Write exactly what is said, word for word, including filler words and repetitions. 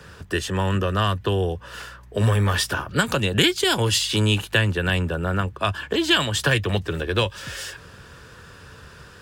ってしまうんだなと思いました。なんかね、レジャーをしに行きたいんじゃないんだな。なんか、あ、レジャーもしたいと思ってるんだけど、